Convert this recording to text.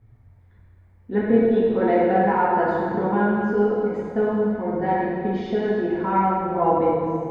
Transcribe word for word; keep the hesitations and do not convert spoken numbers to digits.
La pellicola è basata sul romanzo "A Stone for Danny Fisher" di Harold Robbins.